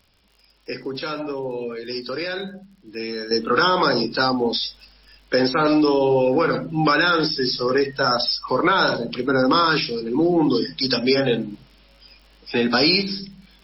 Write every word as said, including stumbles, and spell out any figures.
escuchando el editorial de, del programa y estábamos pensando, bueno, un balance sobre estas jornadas del primero de mayo en el mundo y aquí también en, en el país.